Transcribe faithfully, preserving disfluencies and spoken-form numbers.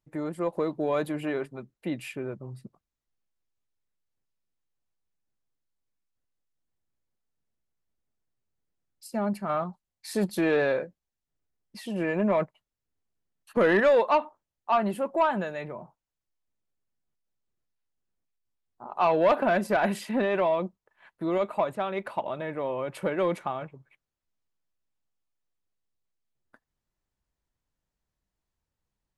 比如说回国就是有什么必吃的东西吗？香肠是指是指那种纯肉哦哦，你说灌的那种啊？啊我可能喜欢吃那种，比如说烤箱里烤的那种纯肉肠什么